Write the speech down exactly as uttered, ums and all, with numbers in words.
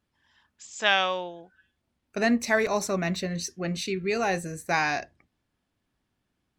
So... But then Terry also mentions when she realizes that